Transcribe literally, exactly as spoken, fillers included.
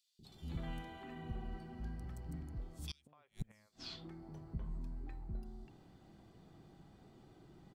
Five pants.